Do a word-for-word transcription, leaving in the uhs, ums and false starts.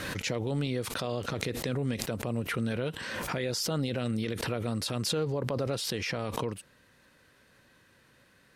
Հռչակումը եւ քաղաքակետներու մեկնաբանությունները Հայաստան-Իրան էլեկտրական ցանցը, որ պատրաստ է շահագործ